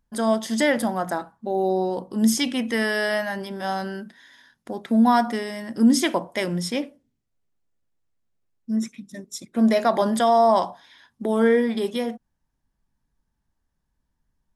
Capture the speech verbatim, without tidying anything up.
먼저 주제를 정하자. 뭐 음식이든 아니면 뭐 동화든 음식 어때, 음식? 음식 괜찮지. 그럼 내가 먼저 뭘 얘기할,